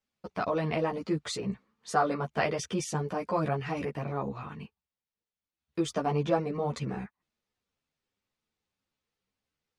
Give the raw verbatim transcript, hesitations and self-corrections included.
Mutta olen elänyt yksin, sallimatta edes kissan tai koiran häiritä rauhaani. Ystäväni Jamie Mortimer.